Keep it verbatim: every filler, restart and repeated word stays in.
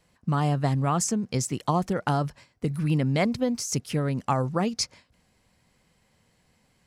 Maya Van Rossum is the author of The Green Amendment, Securing Our Right